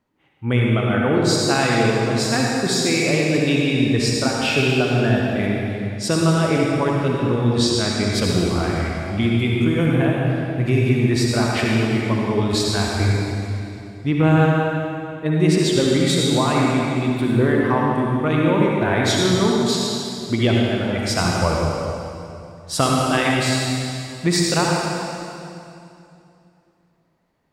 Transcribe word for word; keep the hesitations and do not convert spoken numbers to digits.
May mga roles tayo na sad to say ay nagiging distraction lang natin sa mga important roles natin sa buhay. Litin ko yun ha, nagiging distraction yung ibang roles natin. Diba? And this is the reason why we need to learn how to prioritize your roles. Bigyan ka ng example. Sometimes, distract